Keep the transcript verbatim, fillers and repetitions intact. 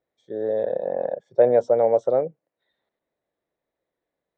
في في تانية ثانوي مثلًا.